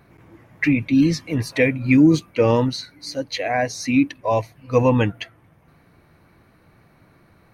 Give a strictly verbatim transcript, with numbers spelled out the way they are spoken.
Treaties instead used terms such as seat of government.